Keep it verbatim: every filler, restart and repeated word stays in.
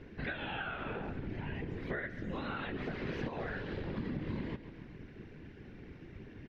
First one from the store.